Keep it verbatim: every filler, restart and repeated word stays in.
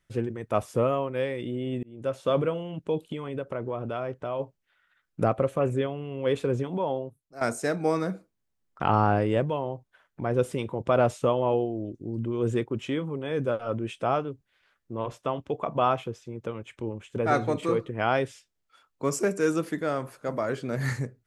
de alimentação, né? E ainda sobra um pouquinho ainda para guardar e tal. Dá para fazer um extrazinho bom. Ah, assim é bom, né? Aí é bom. Mas assim, em comparação ao o do executivo, né, da, do estado, nosso tá um pouco abaixo, assim, então, tipo, uns Ah, trezentos e e vinte e quanto? oito reais. Com certeza fica, fica baixo, né?